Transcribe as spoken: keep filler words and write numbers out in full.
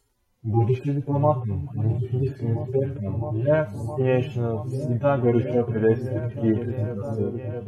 Будешь ли дипломатом, будешь ли экспертом? Я, конечно, всегда говорю, что приветствую такие